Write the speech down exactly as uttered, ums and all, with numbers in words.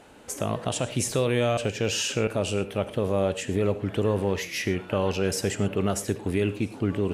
Ta nasza historia przecież każe traktować wielokulturowość, to, że jesteśmy tu na styku wielkich kultur,